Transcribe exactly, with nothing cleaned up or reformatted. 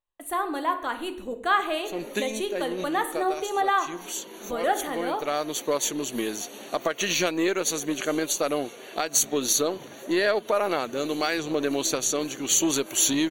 मला काही धोका आहे याची कल्पनाच नव्हती मला. बरं झालं. Entrar nos próximos meses. A partir de janeiro esses medicamentos estarão à disposição e é o Paraná dando mais uma demonstração de que o SUS é possível.